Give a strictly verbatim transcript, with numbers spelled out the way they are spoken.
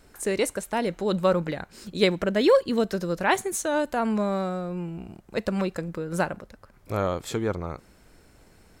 резко стали по два рубля. Я его продаю, и вот эта вот разница, там, это мой, как бы, заработок. А, все верно.